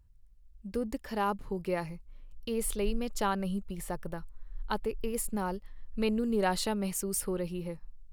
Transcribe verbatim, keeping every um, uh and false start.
ਦੁੱਧ ਖ਼ਰਾਬ ਹੋ ਗਿਆ ਹੈ ਇਸ ਲਈ ਮੈਂ ਚਾਹ ਨਹੀਂ ਪੀ ਸਕਦਾ ਅਤੇ ਇਸ ਨਾਲ ਮੈਨੂੰ ਨਿਰਾਸ਼ਾ ਮਹਿਸੂਸ ਹੋ ਰਹੀ ਹੈ।